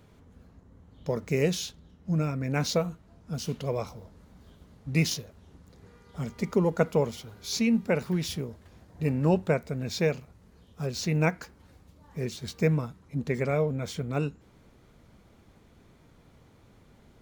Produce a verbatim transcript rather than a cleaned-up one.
porque es una amenaza a su trabajo. Dice, artículo catorce, sin perjuicio de no pertenecer al S I N A C, el Sistema Integrado Nacional